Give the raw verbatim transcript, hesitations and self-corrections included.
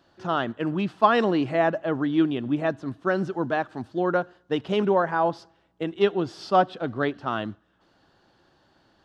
time, and we finally had a reunion. We had some friends that were back from Florida. They came to our house, and it was such a great time.